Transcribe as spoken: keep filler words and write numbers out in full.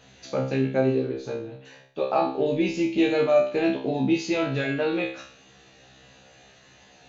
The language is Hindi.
परसेंट का रिजर्वेशन है। तो अब ओबीसी की अगर बात करें तो ओबीसी और जनरल में